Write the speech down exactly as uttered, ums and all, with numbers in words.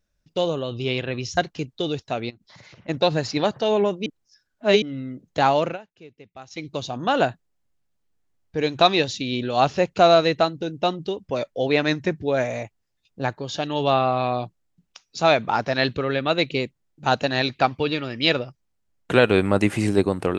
todos los días y revisar que todo está bien. Entonces, si vas todos los días ahí, te ahorras que te pasen cosas malas. Pero en cambio, si lo haces cada de tanto en tanto, pues obviamente, pues la cosa no va, ¿sabes? Va a tener el problema de que va a tener el campo lleno de mierda. Claro, es más difícil de controlar.